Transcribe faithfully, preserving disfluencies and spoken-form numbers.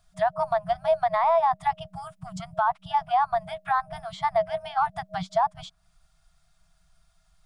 यात्रा को मंगलमय मनाया। यात्रा के पूर्व पूजन पाठ किया गया मंदिर प्रांगण उषा नगर में और तत्पश्चात